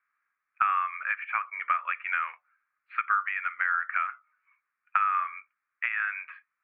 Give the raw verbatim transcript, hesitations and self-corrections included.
um, if you're talking about, like, you know, suburban America. Um, and